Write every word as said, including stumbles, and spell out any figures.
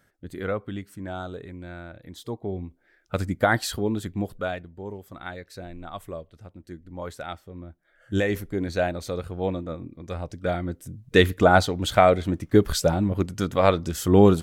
met de Europa League finale in, uh, in Stockholm had ik die kaartjes gewonnen. Dus ik mocht bij de borrel van Ajax zijn na afloop. Dat had natuurlijk de mooiste avond van mijn leven kunnen zijn als ze hadden gewonnen. Dan, want dan had ik daar met Davy Klaassen op mijn schouders met die cup gestaan. Maar goed, we hadden het dus verloren. Dus